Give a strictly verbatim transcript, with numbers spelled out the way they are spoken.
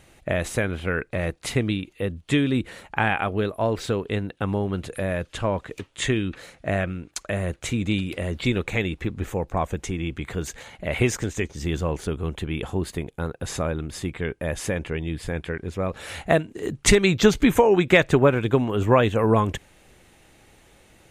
uh, Senator uh, Timmy uh, Dooley. Uh, I will also in a moment uh, talk to um, uh, T D uh, Gino Kenny, People Before Profit T D, because uh, his constituency is also going to be hosting an asylum seeker uh, centre, a new centre as well. Um, Timmy, just before we get to whether the government was right or wrong